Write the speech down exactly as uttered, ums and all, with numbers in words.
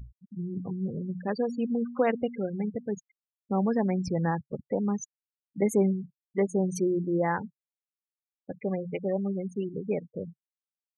en un caso así muy fuerte que obviamente pues no vamos a mencionar por temas de, sen, de sensibilidad, porque me dice que es muy sensible, ¿cierto?